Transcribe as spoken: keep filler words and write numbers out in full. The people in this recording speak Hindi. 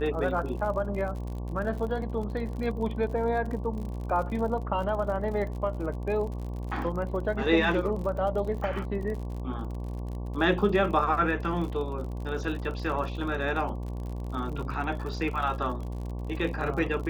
अगर अच्छा बन गया, मैंने सोचा कि तुमसे इसलिए पूछ लेते हो यार कि तुम काफी मतलब खाना बनाने में एक्सपर्ट लगते हो, तो मैं सोचा कि तुम जरूर बता दोगे सारी चीजें। मैं खुद यार बाहर रहता हूँ, तो दरअसल जब से हॉस्टल में रह रहा हूँ तो खाना खुद से ही बनाता हूँ। ठीक है, घर पे जब भी